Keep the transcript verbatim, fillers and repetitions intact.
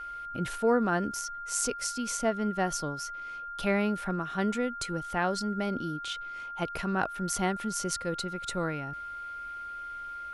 In four months, sixty-seven vessels, carrying from a hundred to a thousand men each, had come up from San Francisco to Victoria.